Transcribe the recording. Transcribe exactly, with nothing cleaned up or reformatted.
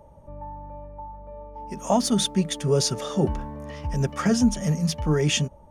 It also speaks to us of hope and the presence and inspiration